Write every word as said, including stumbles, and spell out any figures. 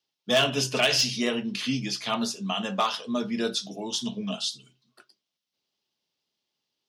Während des Dreißigjährigen Krieges kam es in Mannebach immer wieder zu großen Hungersnöten.